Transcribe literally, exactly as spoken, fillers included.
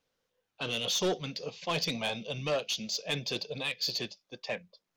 and an assortment of fighting men and merchants entered and exited the tent.